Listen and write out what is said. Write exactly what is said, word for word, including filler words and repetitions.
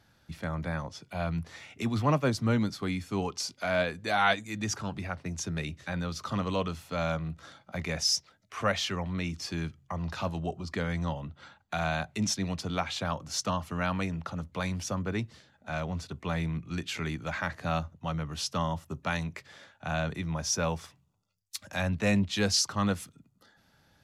you found out. Um, it was one of those moments where you thought, uh, ah, this can't be happening to me. And there was kind of a lot of, um, I guess, pressure on me to uncover what was going on. Uh, instantly wanted to lash out at the staff around me and kind of blame somebody. I uh, wanted to blame literally the hacker, my member of staff, the bank, uh, even myself. And then just kind of